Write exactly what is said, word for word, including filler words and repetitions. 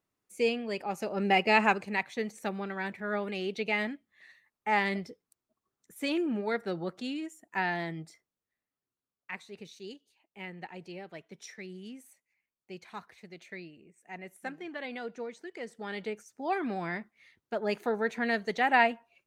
seeing like also Omega have a connection to someone around her own age again, and seeing more of the Wookiees and actually Kashyyyk and the idea of like the trees, they talk to the trees, and it's something that I know George Lucas wanted to explore more, but like for Return of the Jedi,